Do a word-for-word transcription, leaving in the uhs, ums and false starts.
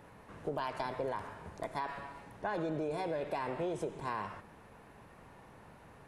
ครูบาอาจารย์เป็นหลักนะครับก็ยินดีให้บริการพี่สิทธา